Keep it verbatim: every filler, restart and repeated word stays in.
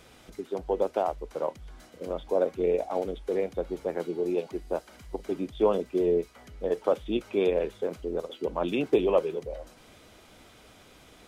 che sia un po' datato, però è una squadra che ha un'esperienza in questa categoria, in questa competizione, che eh, fa sì che è sempre della sua, ma l'Inter io la vedo bene.